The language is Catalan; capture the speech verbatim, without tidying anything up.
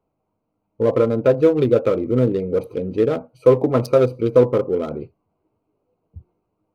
L'aprenentatge obligatori d'una llengua estrangera sol començar després del parvulari.